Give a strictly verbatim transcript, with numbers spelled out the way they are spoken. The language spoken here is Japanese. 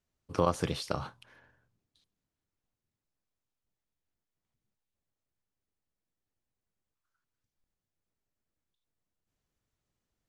ど忘れした。